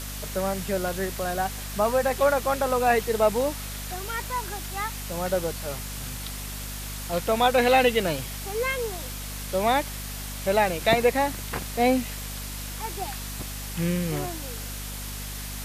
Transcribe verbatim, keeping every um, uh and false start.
बर्तमान झियो लाइब्रेरी पळाला बाबू एटा कोन कोनटा लगा हेतिर बाबू टमाटो गछ टमाटो गछ और टमाटो हेलानी कि नहीं हेलानी टमाट हेलानी काई देखा काई अजे हम